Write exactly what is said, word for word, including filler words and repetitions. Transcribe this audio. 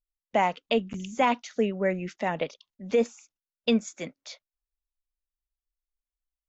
back exactly where you found it, this instant.